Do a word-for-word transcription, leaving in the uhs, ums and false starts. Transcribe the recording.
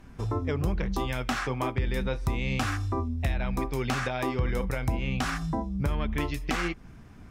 Eu nunca tinha visto uma beleza assim. Era muito linda e olhou pra mim. Não acreditei.